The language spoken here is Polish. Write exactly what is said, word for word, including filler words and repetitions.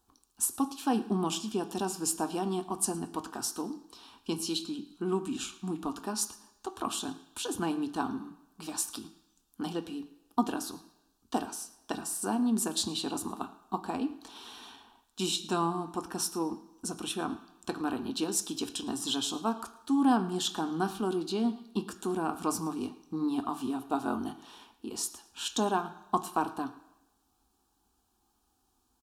Spotify umożliwia teraz wystawianie oceny podcastu, więc jeśli lubisz mój podcast, to proszę, przyznaj mi tam gwiazdki. Najlepiej od razu. Teraz, teraz, zanim zacznie się rozmowa. Ok? Dziś do podcastu zaprosiłam Dagmarę Niedzielski, dziewczynę z Rzeszowa, która mieszka na Florydzie i która w rozmowie nie owija w bawełnę. Jest szczera, otwarta.